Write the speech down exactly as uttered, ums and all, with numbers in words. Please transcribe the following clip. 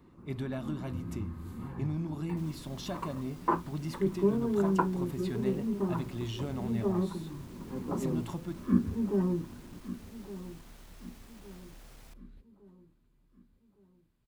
et de la ruralité. Et nous nous réunissons chaque année pour discuter de nos pratiques professionnelles avec les jeunes en errance. C'est notre petit...